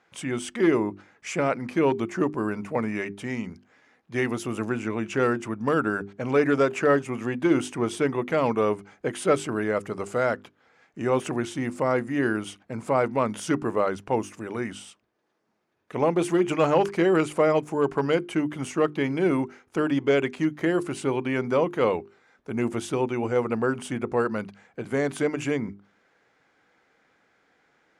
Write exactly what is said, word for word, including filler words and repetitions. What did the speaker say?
Siaskew shot and killed the trooper in twenty eighteen. Davis was originally charged with murder, and later that charge was reduced to a single count of accessory after the fact. He also received five years and five months supervised post-release. Columbus Regional Healthcare has filed for a permit to construct a new thirty-bed acute care facility in Delco. The new facility will have an emergency department, advanced imaging,